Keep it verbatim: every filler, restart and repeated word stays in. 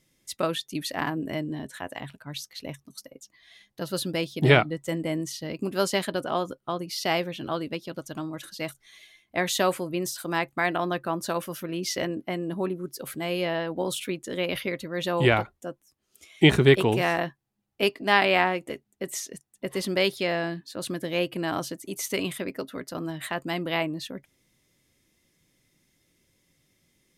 iets positiefs aan en uh, het gaat eigenlijk hartstikke slecht nog steeds. Dat was een beetje de, ja. de tendens. Uh, ik moet wel zeggen dat al, al die cijfers en al die, weet je wel, dat er dan wordt gezegd, er is zoveel winst gemaakt, maar aan de andere kant zoveel verlies. En, en Hollywood, of nee, uh, Wall Street reageert er weer zo ja. op. Dat, dat, Ingewikkeld. Ik, uh, ik, nou ja, het, het, het is een beetje zoals met rekenen. Als het iets te ingewikkeld wordt, dan uh, gaat mijn brein een soort